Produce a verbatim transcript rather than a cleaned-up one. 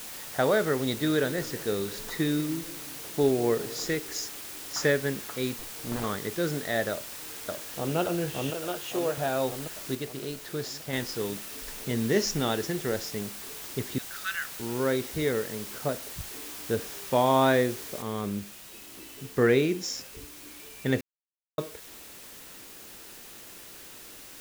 However, when you do it on this, it goes two, four, six, seven, eight, nine. It doesn't add up. I'm not under, I'm not, not sure how we get the eight twists cancelled. In this knot, it's interesting. If you cut it right here and cut the five um, braids, and if you up